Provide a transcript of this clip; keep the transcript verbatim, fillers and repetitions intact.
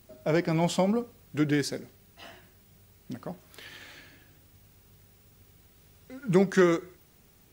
avec un ensemble de D S L. D'accord ? Donc, euh,